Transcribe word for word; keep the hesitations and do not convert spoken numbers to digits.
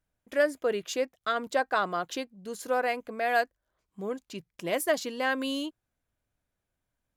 Entrance परिक्षेंत आमच्या कामाक्षीक दुसरो रँक मेळत म्हूण चिंतलेंच नाशिल्लें आमी?